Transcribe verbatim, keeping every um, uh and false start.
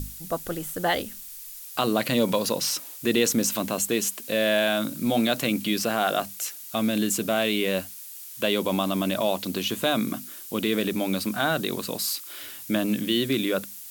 jobba på Liseberg? Alla kan jobba hos oss. Det är det som är så fantastiskt. Eh, många tänker ju så här att ja, men Liseberg, är, där jobbar man när man är arton till tjugofem. Och det är väldigt många som är det hos oss. Men vi vill ju att